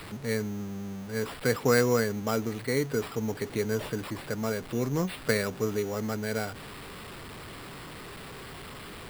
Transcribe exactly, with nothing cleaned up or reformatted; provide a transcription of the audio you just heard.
en este juego, en Baldur's Gate, es como que tienes el sistema de turnos, pero pues de igual manera